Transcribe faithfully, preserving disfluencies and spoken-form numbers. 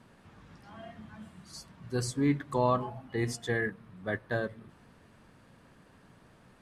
The sweet corn tasted better.